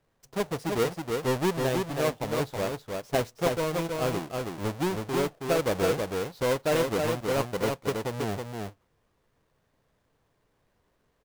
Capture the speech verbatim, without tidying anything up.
তথ্যসচিবে Covid নাইণ্টিনৰ সময়ছোৱাত স্বাস্থ্যকৰ্মী আৰু ৰোগীৰ সুৰক্ষাৰ বাবে চৰকাৰে গ্ৰহণ কৰা পদক্ষেপসমূহ